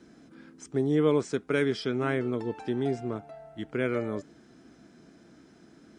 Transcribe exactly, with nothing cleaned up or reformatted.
Smenjivalo se previše naivnog optimizma i preranog